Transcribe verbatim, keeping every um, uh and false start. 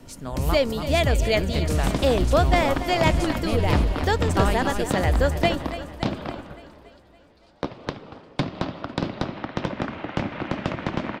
Semilleros Creativos, el poder de la cultura. Todos los sábados a las dos treinta.